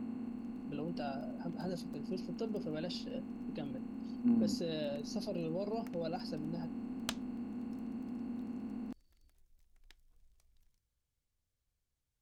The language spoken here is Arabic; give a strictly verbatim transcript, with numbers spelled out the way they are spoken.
لو انت هدفك الفلوس في الطب فبلاش تكمل. بس السفر لبره هو الاحسن منها.